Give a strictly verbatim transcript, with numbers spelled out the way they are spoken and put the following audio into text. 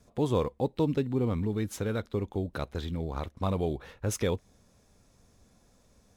Pozor, o tom teď budeme mluvit s redaktorkou Kateřinou Hartmanovou. Hezké od...